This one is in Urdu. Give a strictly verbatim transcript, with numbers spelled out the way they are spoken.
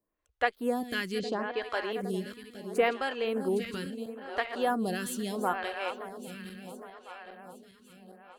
تکیہ تاج شاہ کے قریب ہی چیمبرلین روڈ پر تکیہ مراسیاں واقع ہے۔